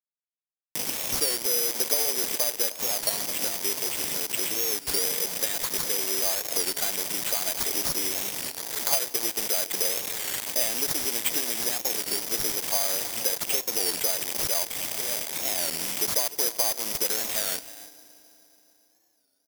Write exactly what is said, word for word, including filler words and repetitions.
So the, the goal of this project for autonomous ground vehicles research is really to advance the state of the art for the kind of neutronics that we see in cars that we can drive today. And this is an extreme example because this is a car that's capable of driving itself. And the software problems that are inherent